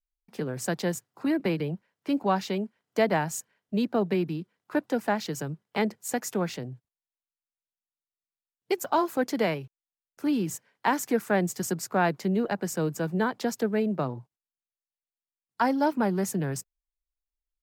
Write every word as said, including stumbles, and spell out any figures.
such as queerbaiting, pinkwashing, deadass, Nepo baby, crypto-fascism, and sextortion. It's all for today. Please, ask your friends to subscribe to new episodes of Not Just a Rainbow. I love my listeners,